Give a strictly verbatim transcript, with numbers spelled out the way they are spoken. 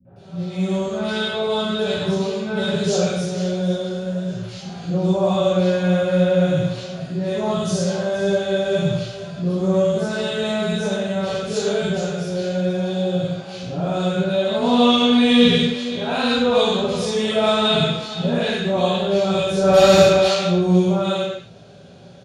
نیونه کن نشسته دوباره نمازه نوروزه زینب شکسته مرد آمی در با مصیبت هنگام وطن اومد